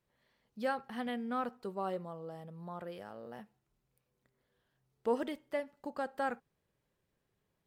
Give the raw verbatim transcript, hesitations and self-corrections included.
ja hänen narttuvaimolleen Marialle. Pohditte, kuka tar...